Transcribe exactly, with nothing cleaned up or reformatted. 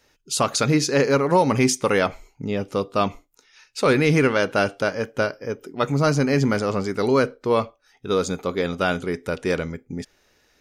Saksan, his- Rooman historia, ja tota, se oli niin hirveetä, että, että, että vaikka mä sain sen ensimmäisen osan siitä luettua, ja totesin, että okei, no tää nyt riittää, tiedä mistä.